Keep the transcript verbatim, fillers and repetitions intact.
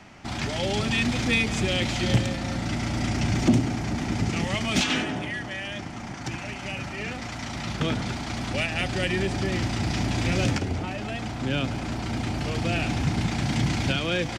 Rolling in the big section. So we're almost done here, man. You know what you gotta do? What? What? After I do this big, you know that island? Yeah. Go left. That way?